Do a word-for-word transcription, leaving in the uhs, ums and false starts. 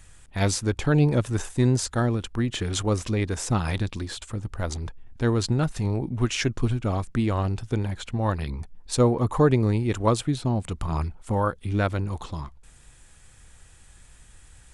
As the turning of the thin scarlet breeches was laid aside, at least for the present, there was nothing which should put it off beyond the next morning, so accordingly it was resolved upon for eleven o'clock.